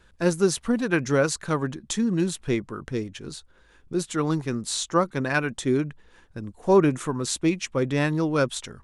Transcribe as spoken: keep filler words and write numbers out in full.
As this printed address covered two newspaper pages, Mister Lincoln struck an attitude and quoted from a speech by Daniel Webster.